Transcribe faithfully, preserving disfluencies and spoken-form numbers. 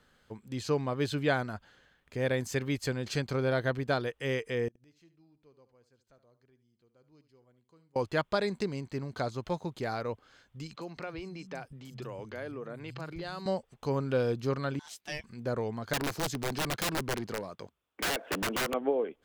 di somma vesuviana che era in servizio nel centro della capitale è, è deceduto dopo essere stato aggredito da due giovani coinvolti apparentemente in un caso poco chiaro di compravendita di droga. E allora ne parliamo con il giornalista da Roma, Carlo Fusi. Buongiorno Carlo e ben ritrovato. Grazie, buongiorno a voi.